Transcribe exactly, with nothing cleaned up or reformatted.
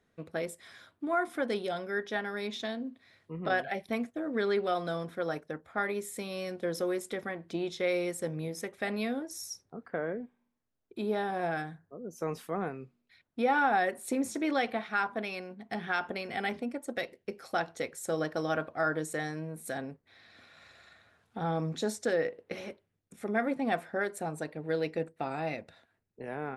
place, more for the younger generation, but Mhm. I think they're really well known for like their party scene. There's always different D Js and music venues. Okay. Yeah. Well, that sounds fun. Yeah, it seems to be like a happening, a happening, and I think it's a bit eclectic. So like a lot of artisans and um just a from everything I've heard, sounds like a really good vibe. Yeah.